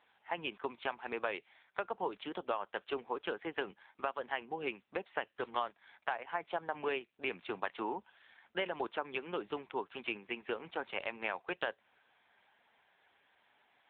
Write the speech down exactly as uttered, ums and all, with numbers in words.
hai nghìn không trăm hai mươi bảy, các cấp hội chữ thập đỏ tập trung hỗ trợ xây dựng và vận hành mô hình bếp sạch cơm ngon tại hai trăm năm mươi điểm trường bán trú. Đây là một trong những nội dung thuộc chương trình dinh dưỡng cho trẻ em nghèo khuyết tật.